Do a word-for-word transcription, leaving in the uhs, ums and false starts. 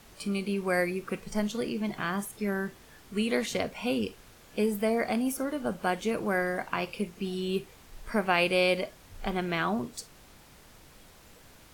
opportunity where you could potentially even ask your leadership, hey, is there any sort of a budget where I could be provided an amount